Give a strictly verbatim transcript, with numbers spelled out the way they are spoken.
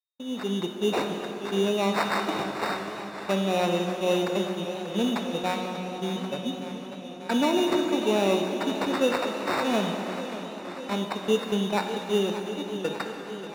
indication iuran Analysis of the world to give us strength and to give him that spirit